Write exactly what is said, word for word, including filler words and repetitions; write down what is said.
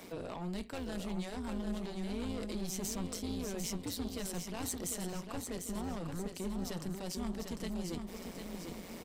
en école d'ingénieur à un moment donné, et il s'est senti, euh, il s'est plus senti à sa place et ça l'a complètement bloqué d'une certaine façon, un peu tétanisé.